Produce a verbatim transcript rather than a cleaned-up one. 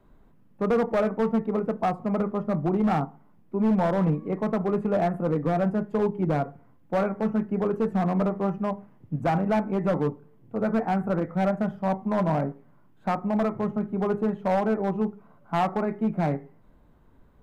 তো দেখো পরের প্রশ্ন কি বলেছে, পাঁচ নম্বরের প্রশ্ন, বুড়িমা তুমি মরনি এ কথা বলেছিল, অ্যান্সার হবে ঘর অ্যান্সার চৌকিদার। পরের প্রশ্ন কি বলেছে, ছয় নম্বরের প্রশ্ন, জানিলাম এ জগৎ, তো দেখো অ্যান্সার হবে ঘর অ্যান্সার স্বপ্ন নয়। সাত নম্বরের প্রশ্ন কি বলেছে, শহরের অসুখ হা করে কি খায়,